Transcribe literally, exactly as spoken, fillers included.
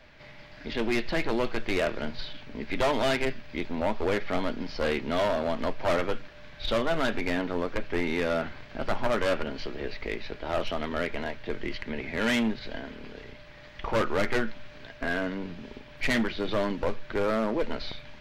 He said, will you take a look at the evidence? If you don't like it, you can walk away from it and say, no, I want no part of it. So then I began to look at the uh, at the hard evidence of his case, at the House Un-American Activities Committee hearings and the court record and Chambers' own book, uh, Witness.